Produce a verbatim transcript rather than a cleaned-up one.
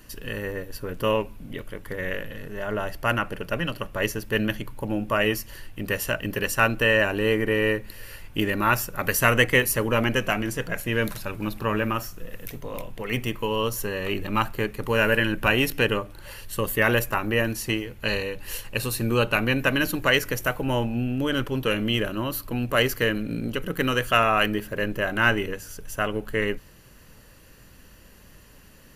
eh, sobre todo yo creo que de habla hispana, pero también otros países ven México como un país interesa- interesante, alegre y demás, a pesar de que seguramente también se perciben pues algunos problemas eh, tipo políticos eh, y demás que, que puede haber en el país, pero sociales también, sí, eh, eso sin duda. También también es un país que está como muy en el punto de mira, ¿no? Es como un país que yo creo que no deja indiferente a nadie, es, es algo que